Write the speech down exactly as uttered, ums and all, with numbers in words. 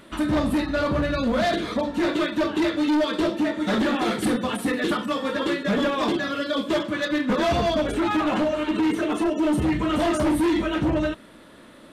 To close it, no one in the way. Don't care when, don't care where you are, don't care where you are. Sit by, sit as I flow with the wind. Don't never know, don't put them in the road. Straight to the heart of the beast, and I told those people, I was so sleep, and I call it.